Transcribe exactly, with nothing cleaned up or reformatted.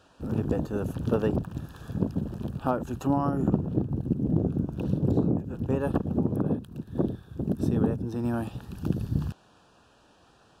We'll head back to the bivvy. Hopefully tomorrow will be a bit better. We're going to see what happens anyway.